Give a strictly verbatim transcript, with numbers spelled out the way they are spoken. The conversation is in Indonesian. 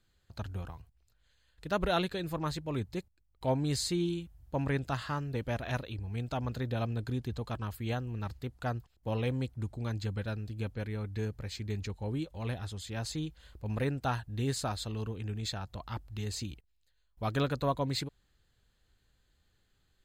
terdorong. Kita beralih ke informasi politik. Komisi Pemerintahan D P R R I meminta Menteri Dalam Negeri Tito Karnavian menertibkan polemik dukungan jabatan tiga periode Presiden Jokowi oleh Asosiasi Pemerintah Desa Seluruh Indonesia atau A P D E S I. Wakil Ketua Komisi